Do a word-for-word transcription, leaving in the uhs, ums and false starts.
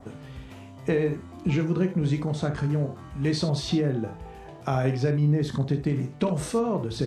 Et je voudrais que nous y consacrions l'essentiel à examiner ce qu'ont été les temps forts de cette